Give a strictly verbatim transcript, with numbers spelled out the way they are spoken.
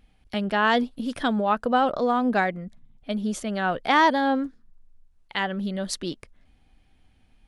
And God, he come walk about a long garden, and he sing out, Adam. Adam, he no speak.